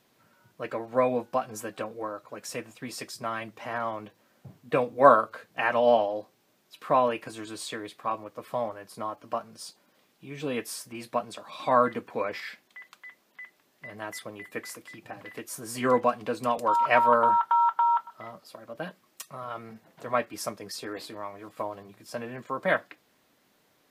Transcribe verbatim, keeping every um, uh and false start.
like a row of buttons that don't work, like say the three sixty-nine pound don't work at all, it's probably because there's a serious problem with the phone. It's not the buttons. Usually it's these buttons are hard to push, and that's when you fix the keypad. If it's the zero button does not work ever, uh, sorry about that, um, there might be something seriously wrong with your phone and you could send it in for repair.